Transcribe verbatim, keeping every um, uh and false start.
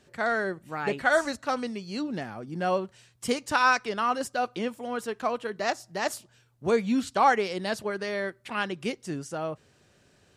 curve. Right. The curve is coming to you now. You know, TikTok and all this stuff, influencer culture, that's that's where you started, and that's where they're trying to get to. So